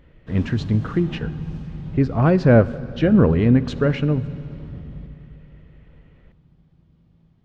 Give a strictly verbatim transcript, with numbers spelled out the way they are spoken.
Interesting creature. His eyes have generally an expression of